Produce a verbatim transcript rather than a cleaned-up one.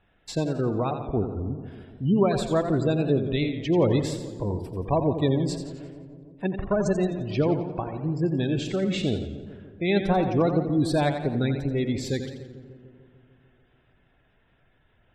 Senator Rob Portman, U S Representative Dave Joyce, both Republicans, and President Joe Biden's administration. The Anti-Drug Abuse Act of nineteen eighty-six